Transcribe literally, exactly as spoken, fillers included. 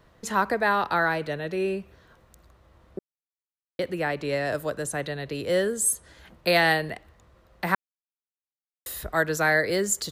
We talk about our identity, we get the idea of what this identity is, and how our desire is to